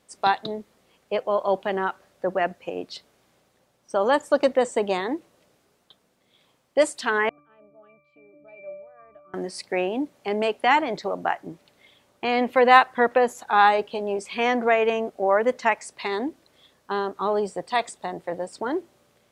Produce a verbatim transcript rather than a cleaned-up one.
button, it will open up the web page. So let's look at this again. This time I'm going to write a word on the screen and make that into a button. And for that purpose I can use handwriting or the text pen. Um, I'll use the text pen for this one.